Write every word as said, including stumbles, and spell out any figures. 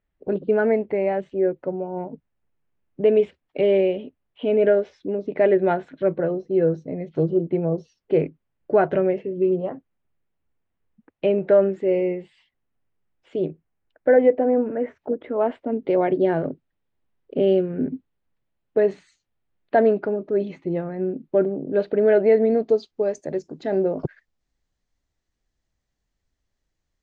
últimamente ha sido como de mis eh, géneros musicales más reproducidos en estos últimos, que cuatro meses diría. Entonces, sí, pero yo también me escucho bastante variado. Em, pues también como tú dijiste, yo en, por los primeros diez minutos puedo estar escuchando